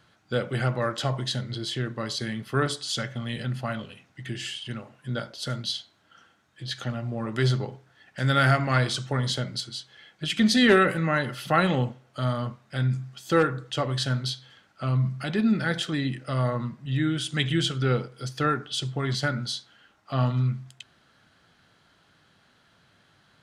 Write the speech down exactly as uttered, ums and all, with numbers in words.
that we have our topic sentences here by saying first, secondly, and finally, because, you know, in that sense, it's kind of more visible. And then I have my supporting sentences. As you can see here in my final uh, and third topic sentence, um, I didn't actually um, use make use of the third supporting sentence. Um,